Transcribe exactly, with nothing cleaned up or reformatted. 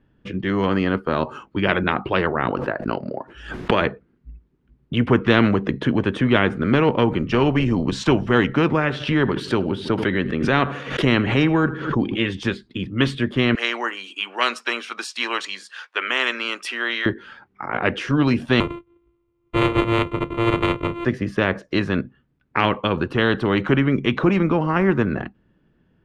duo in the N F L. We got to not play around with that no more. But you put them with the two with the two guys in the middle, Ogunjobi, who was still very good last year, but still was still figuring things out. Cam Hayward, who is just he's Mister Cam Hayward. He he runs things for the Steelers. He's the man in the interior. I, I truly think sixty sacks isn't out of the territory. It could even it could even go higher than that.